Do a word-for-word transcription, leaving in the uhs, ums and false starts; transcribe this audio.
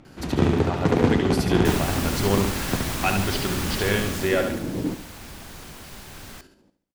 Da hat der Videostil der Animation an bestimmten Stellen sehr